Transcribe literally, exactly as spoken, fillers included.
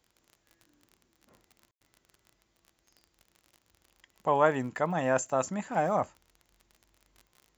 половинка моя стас михайлов